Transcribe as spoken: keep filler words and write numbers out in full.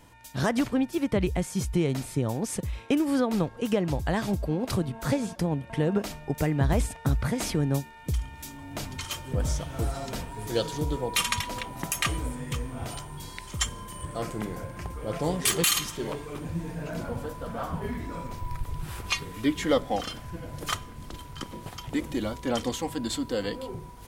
Radio Primitive est allé assister à une séance et nous vous emmenons également à la rencontre du président du club au palmarès impressionnant. Ouais, ça. Regarde toujours devant toi. Un peu mieux. Maintenant, je réussisse tes bras. En fait, ta barre. Dès que tu la prends, dès que tu es là, tu as l'intention en fait, de sauter avec.